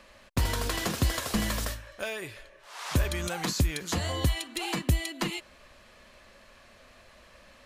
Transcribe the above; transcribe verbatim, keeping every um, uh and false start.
Hey, baby, let me see it.